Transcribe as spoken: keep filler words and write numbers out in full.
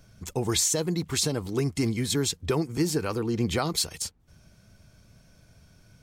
Over seventy percent of LinkedIn users don't visit other leading job sites.